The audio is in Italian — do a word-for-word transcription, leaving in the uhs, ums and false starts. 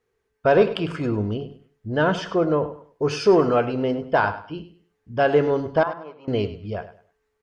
Parecchi fiumi nascono o sono alimentati dalle montagne di nebbia.